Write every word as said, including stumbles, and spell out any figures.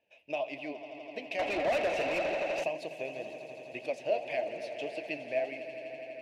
Now, if you think carefully, why does her name sound so familiar? Because her parents, Josephine, married